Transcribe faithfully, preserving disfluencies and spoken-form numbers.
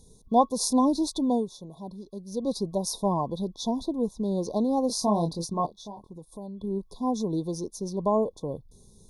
Not the slightest emotion had he exhibited thus far, but had chatted with me as any other scientist might chat with a friend who casually visits his laboratory.